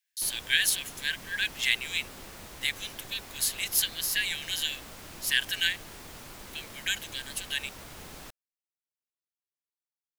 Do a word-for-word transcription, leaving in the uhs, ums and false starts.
सगळे software product genuine देखून तुका कसलीच समस्या येवं नजो, सेर्त न्हय? कंप्युटर दुकानाचो धनी